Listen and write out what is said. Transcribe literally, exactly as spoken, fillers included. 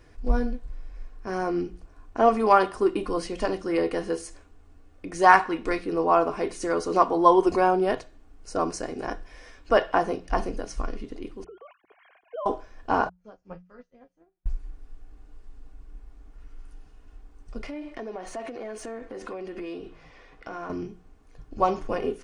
one. Um, I don't know if you want to include equals here. Technically, I guess it's exactly breaking the water, the height zero, so it's not below the ground yet. So I'm saying that. But I think I think that's fine if you did equals. So uh, that's my first answer. Okay, and then my second answer is going to be um, one point eight